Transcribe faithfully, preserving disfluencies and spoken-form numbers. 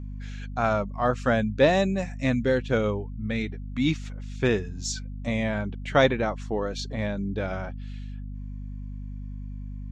Uh, our friend Ben Anberto made beef fizz and tried it out for us, and uh,